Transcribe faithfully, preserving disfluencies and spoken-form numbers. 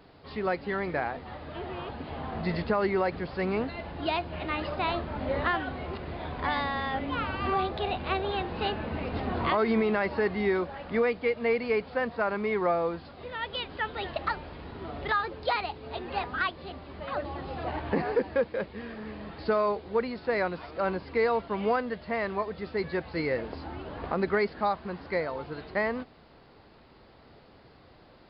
She liked hearing that. Mm-hmm. Did you tell her you liked her singing? Yes, and I sang, um, um, you ain't getting any cents. Oh, you mean I said to you, you ain't getting eighty-eight cents out of me, Rose. Then I'll get someplace else, but I'll get it and get my kids out. So, what do you say, on a, on a scale from one to ten, what would you say Gypsy is? On the Grace Kaufman scale, is it a ten?